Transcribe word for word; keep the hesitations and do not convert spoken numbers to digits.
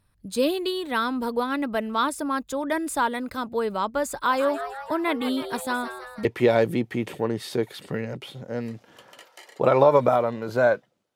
जंहिं ॾींहुं राम भॻवानु बनवास मां चोॾहं सालनि खां पोइ वापसि आयो, उन ॾींहुं असां A P I V P twenty-six preamps, and what I love about them is that